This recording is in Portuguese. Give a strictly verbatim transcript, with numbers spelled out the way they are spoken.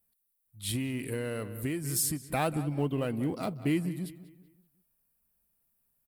de uh, vezes citada no Modular New, a base diz